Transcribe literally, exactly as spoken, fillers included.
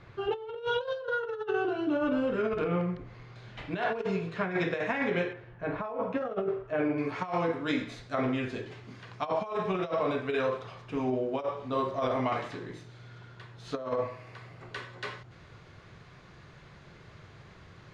And that way you can kind of get the hang of it and how it goes and how it reads on the music. I'll probably put it up on this video to what those other harmonic series. So